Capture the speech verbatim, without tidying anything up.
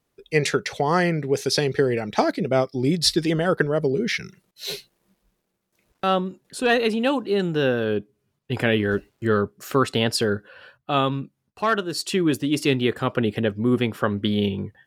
intertwined with the same period I'm talking about, leads to the American Revolution. Um, so as you note in the in kind of your your first answer, um, part of this too is the East India Company kind of moving from being